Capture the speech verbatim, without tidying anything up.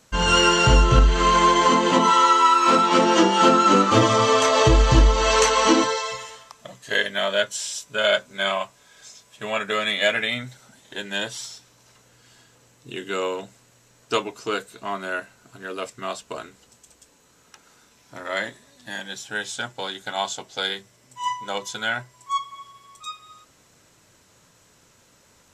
Okay, now that's that. Now, if you want to do any editing in this, you go double click on there on your left mouse button. Alright, and it's very simple. You can also play notes in there.